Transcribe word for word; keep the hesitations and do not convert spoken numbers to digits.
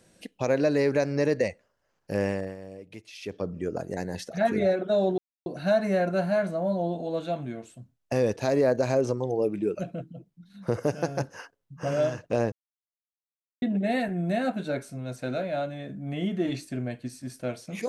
ki paralel evrenlere de e, geçiş yapabiliyorlar. Yani işte Her atıyorum. yerde ol her yerde her zaman ol- olacağım diyorsun. Evet, her yerde her zaman olabiliyorlar. Evet. Bayağı. Evet. Ne ne yapacaksın mesela? Yani neyi değiştirmek is- istersin?